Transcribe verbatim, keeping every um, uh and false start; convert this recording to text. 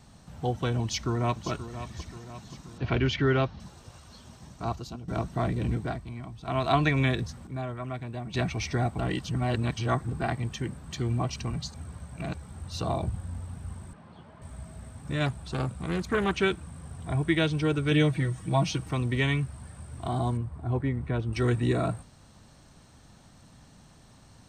Hopefully I don't screw it up, but if I do screw it up, I'll have to send it back. I'll probably get a new backing. You know, so I don't. I don't think I'm gonna. It's a matter of I'm not gonna damage the actual strap. But I each might add extra from the backing too too much to an extent. So yeah. So I mean, that's pretty much it. I hope you guys enjoyed the video. If you've watched it from the beginning, um, I hope you guys enjoyed the. Uh,